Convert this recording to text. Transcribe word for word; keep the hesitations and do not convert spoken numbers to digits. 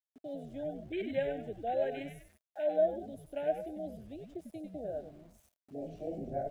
de um bilhão de dólares ao longo dos próximos vinte e cinco anos.